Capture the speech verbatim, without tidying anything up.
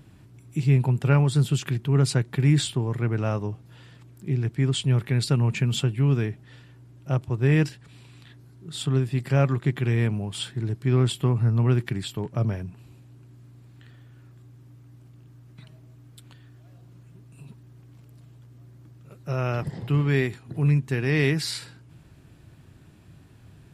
y encontramos en sus escrituras a Cristo revelado. Y le pido, Señor, que en esta noche nos ayude a poder solidificar lo que creemos. Y le pido esto en el nombre de Cristo. Amén. Uh, tuve un interés